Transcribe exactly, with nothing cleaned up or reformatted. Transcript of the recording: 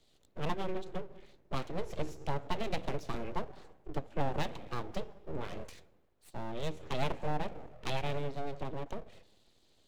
What we must do? That means it's totally depends on the, the flow rate of the wand. So if higher flow rate, higher energy meter method,